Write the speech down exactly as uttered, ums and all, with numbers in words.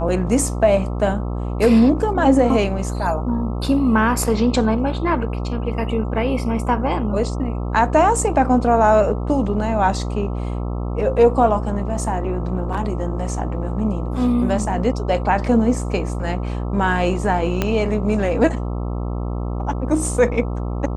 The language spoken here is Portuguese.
ele desperta. Eu nunca mais errei uma escala. Que massa, gente, eu não imaginava que tinha aplicativo para isso, mas tá vendo? Pois sim. Até assim, para controlar tudo, né? Eu acho que eu, eu coloco aniversário do meu marido, aniversário do meu menino, hum. aniversário de tudo. É claro que eu não esqueço, né? Mas aí ele me lembra. Eu sei.